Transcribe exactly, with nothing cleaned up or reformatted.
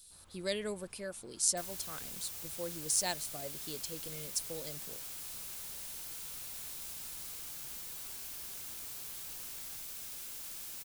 He read it over carefully several times before he was satisfied that he had taken in its full import.